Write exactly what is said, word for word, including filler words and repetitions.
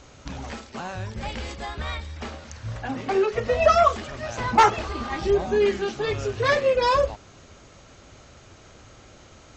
And look at the yacht! You see, the things are candy now!